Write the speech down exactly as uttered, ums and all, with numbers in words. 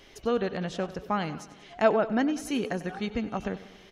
exploded in a show of defiance at what many see as the creeping author